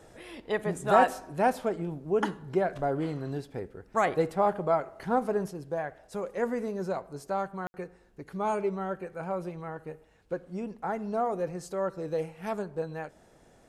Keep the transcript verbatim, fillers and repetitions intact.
if it's not. That's, that's what you wouldn't get by reading the newspaper. Right. They talk about confidence is back, so everything is up. The stock market, the commodity market, the housing market. But you, I know that historically they haven't been that